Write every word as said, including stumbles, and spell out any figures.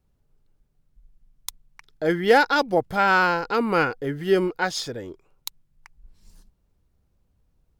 Awia abɔ paa ama ewiem ahyerɛn.